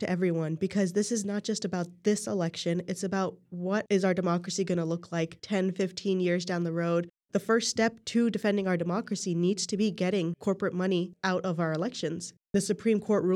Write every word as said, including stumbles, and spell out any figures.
to everyone, because this is not just about this election. It's about what is our democracy going to look like ten, fifteen years down the road. The first step to defending our democracy needs to be getting corporate money out of our elections. The Supreme Court ruling